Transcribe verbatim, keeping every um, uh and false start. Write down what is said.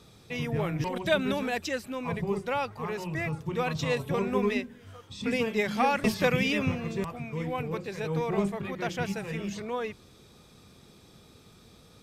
Ion. Purtăm nume, acest nume cu drag, cu respect, deoarece este un nume plin de har. Stăruim cum Ion Botezătorul a făcut, așa să fim și noi.